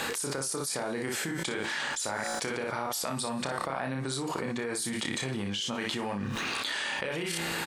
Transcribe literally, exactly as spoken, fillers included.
setze das soziale Gefüge, sagte der Papst am Sonntag bei einem Besuch in der süditalienischen Region. Er rief